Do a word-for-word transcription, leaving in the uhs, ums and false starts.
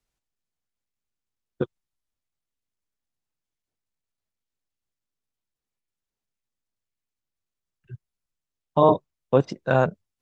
哦，我记呃